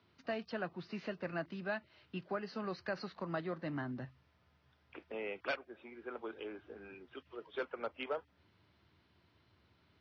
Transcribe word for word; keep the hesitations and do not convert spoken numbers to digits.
está hecha la justicia alternativa y cuáles son los casos con mayor demanda? Eh, claro que sí, Grisela, pues es el Instituto de Justicia Alternativa